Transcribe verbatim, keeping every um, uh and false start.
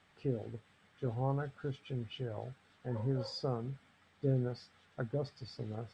killed Johanna Christian Schell and his son Denis Augustinus